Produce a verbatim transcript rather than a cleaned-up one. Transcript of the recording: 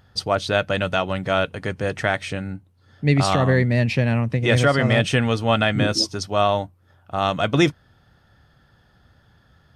Let's watch that. But I know that one got a good bit of traction. Maybe Strawberry um, Mansion. I don't think. Yeah, Strawberry Mansion that. was one I missed as well. Um, I believe